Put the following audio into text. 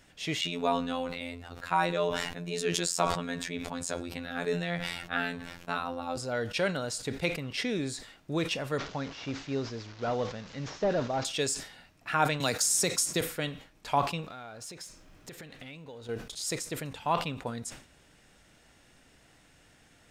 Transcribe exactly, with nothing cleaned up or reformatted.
Sushi, well known in Hokkaido, and these are just supplementary points that we can add in there, and that allows our journalist to pick and choose whichever point she feels is relevant, instead of us just having like six different talking, uh, six different angles or six different talking points.